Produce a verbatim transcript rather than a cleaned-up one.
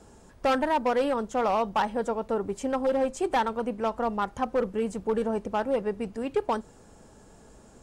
तंडरा बरई अंचल बाह्य जगत विच्छिन्न हो रही दानगदी ब्लॉक मार्थापुर ब्रिज बुड़ी रही एवं भी दुईटी